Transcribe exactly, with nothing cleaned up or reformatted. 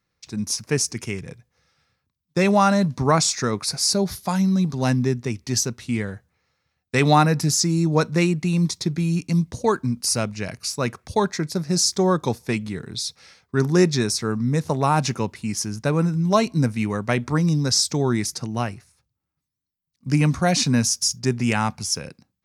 and sophisticated. They wanted brushstrokes so finely blended they disappear. They wanted to see what they deemed to be important subjects, like portraits of historical figures, religious or mythological pieces that would enlighten the viewer by bringing the stories to life. The Impressionists did the opposite.